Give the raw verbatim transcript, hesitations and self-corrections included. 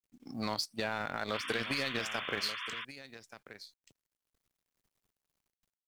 nos, ya a los tres días ya está preso. A los tres días ya está preso.